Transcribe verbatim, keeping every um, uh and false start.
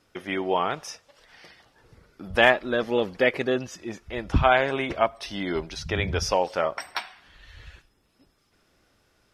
if you want. That level of decadence is entirely up to you. I'm just getting the salt out.